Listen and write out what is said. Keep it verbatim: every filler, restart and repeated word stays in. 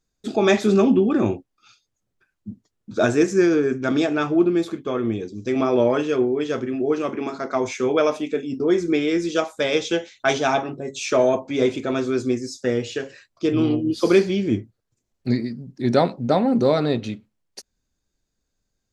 comércios não duram. Às vezes, na minha, na rua do meu escritório mesmo, tem uma loja hoje, abri, hoje eu abri uma Cacau Show, ela fica ali dois meses, já fecha, aí já abre um pet shop, aí fica mais dois meses, fecha, porque não, não Nossa. sobrevive. E, e dá, dá uma dó, né? De